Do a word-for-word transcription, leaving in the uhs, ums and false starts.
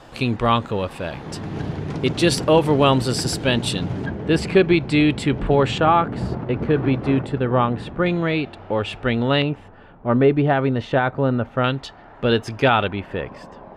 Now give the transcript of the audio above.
Bronco effect. It just overwhelms the suspension. This could be due to poor shocks, it could be due to the wrong spring rate or spring length, or maybe having the shackle in the front, but it's gotta be fixed.